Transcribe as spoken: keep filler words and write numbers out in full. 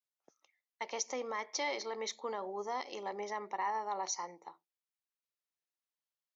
Aquesta imatge és la més coneguda i la més emprada de la santa.